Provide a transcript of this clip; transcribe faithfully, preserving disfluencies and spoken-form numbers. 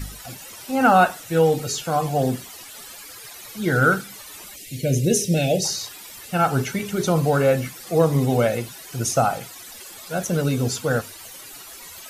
I cannot build a stronghold here because this mouse cannot retreat to its own board edge or move away to the side. So that's an illegal square.